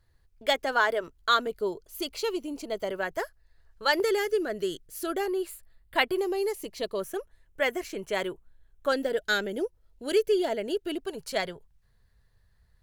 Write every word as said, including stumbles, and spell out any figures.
గత వారం ఆమెకు శిక్ష విధించిన తరువాత, వందలాది మంది సూడానీస్ కఠినమైన శిక్ష కోసం ప్రదర్శించారు, కొందరు ఆమెను ఉరితీయాలని పిలుపునిచ్చారు.